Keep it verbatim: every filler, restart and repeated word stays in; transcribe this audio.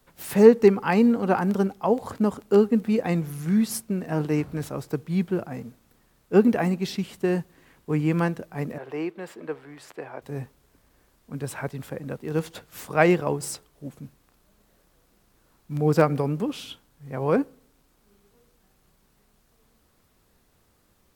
fällt dem einen oder anderen auch noch irgendwie ein Wüstenerlebnis aus der Bibel ein. Irgendeine Geschichte, wo jemand ein Erlebnis in der Wüste hatte und das hat ihn verändert. Ihr dürft frei rausrufen. Mose am Dornbusch, jawohl.